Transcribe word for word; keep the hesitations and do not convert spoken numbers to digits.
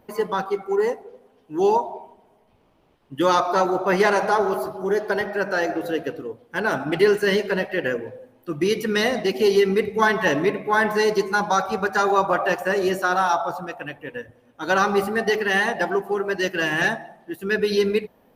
से बाकी पूरे वो जो आपका वो पहिया रहता है वो पूरे कनेक्ट रहता है एक दूसरे के थ्रू, है ना, मिडिल से ही कनेक्टेड है वो। तो बीच में देखिए ये मिड पॉइंट है, मिड पॉइंट से जितना बाकी बचा हुआ वर्टेक्स है ये सारा आपस में कनेक्टेड है। अगर हम इसमें देख रहे हैं डब्ल्यू फोर में देख रहे हैं, इसमें भी ये मिड